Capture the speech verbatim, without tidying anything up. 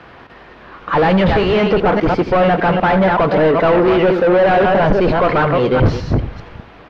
Al año siguiente participó en la campaña contra el caudillo federal Francisco Ramírez.